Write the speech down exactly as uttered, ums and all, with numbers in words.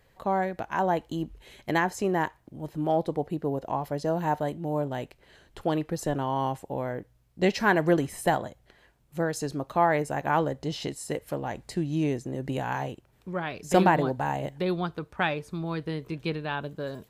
card, but I like e and I've seen that with multiple people with offers. They'll have like more like twenty percent off, or they're trying to really sell it, versus Mercari is like, I'll let this shit sit for like two years and it'll be all right. Right. Somebody want, will buy it. They want the price more than to get it out of the